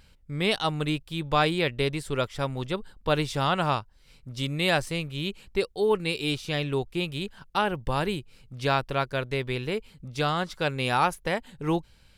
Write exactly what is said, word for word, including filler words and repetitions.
में अमरीकी ब्हाई अड्डे दी सुरक्षा मूजब परेशान हा, जि'न्नै असें गी ते होरनें एशियाई लोकें गी हर बारी यात्रा करदे बेल्लै जांच करने आस्तै रोकेआ।